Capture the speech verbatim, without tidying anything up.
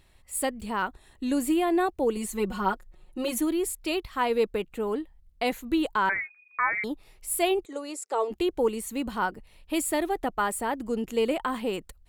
सध्या Louisiana police विभाग, Missouri state highway petrol, FBI आणि सेंट लुईस काउंटी पोलीस विभाग हे सर्व तपासात गुंतलेले आहेत.